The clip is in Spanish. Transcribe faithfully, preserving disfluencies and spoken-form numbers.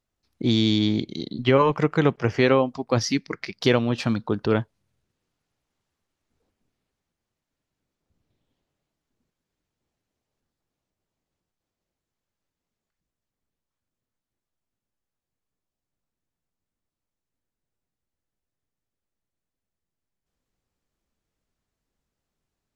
Y yo creo que lo prefiero un poco así porque quiero mucho a mi cultura.